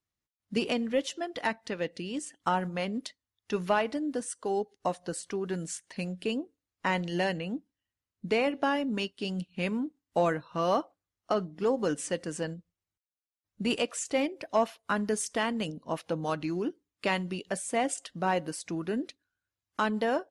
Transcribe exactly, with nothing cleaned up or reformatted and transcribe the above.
The enrichment activities are meant to widen the scope of the student's thinking and learning, thereby making him or her a global citizen. The extent of understanding of the module can be assessed by the student under